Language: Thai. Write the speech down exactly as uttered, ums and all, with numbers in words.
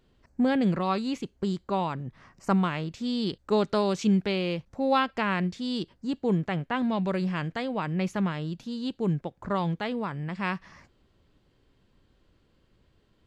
เมื่อหนึ่งร้อยยี่สิบปีก่อนสมัยที่โกโตชินเปผู้ว่าการที่ญี่ปุ่นแต่งตั้งมาบริหารไต้หวันในสมัยที่ญี่ปุ่นปกครองไต้หวันนะคะ